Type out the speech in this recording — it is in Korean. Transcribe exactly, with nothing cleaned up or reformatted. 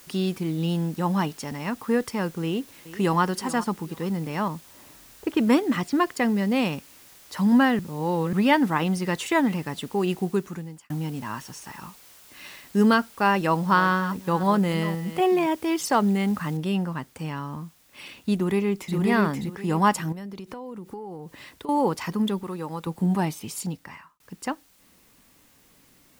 들린 영화 있잖아요. Coyote Ugly. 그 영화도 찾아서 보기도 했는데요. 특히 맨 마지막 장면에 정말로 리안 라임즈가 출연을 해가지고 이 곡을 부르는 장면이 나왔었어요. 음악과 영화, 영어는 뗄래야 뗄 수 없는 관계인 것 같아요. 이 노래를 들으면 노래를 들으면 그 영화 장면들이 떠오르고 또 자동적으로 영어도 공부할 수 있으니까요. 그렇죠?